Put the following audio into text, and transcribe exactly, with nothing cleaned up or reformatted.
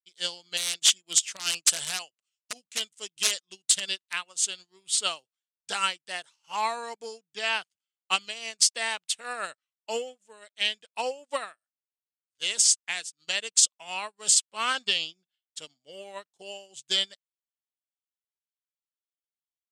ill man she was trying to help. Who can forget Lieutenant Allison Russo? Died that horrible death. A man stabbed her over and over. This as medics are responding to more calls than